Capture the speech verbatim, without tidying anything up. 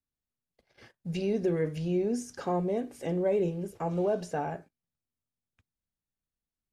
View the reviews, comments, and ratings on the website.